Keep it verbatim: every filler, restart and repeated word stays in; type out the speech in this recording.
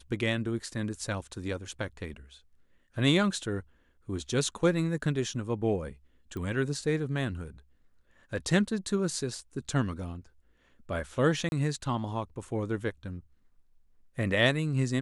began to extend itself to the other spectators, and a youngster who was just quitting the condition of a boy to enter the state of manhood attempted to assist the termagant by flourishing his tomahawk before their victim and adding his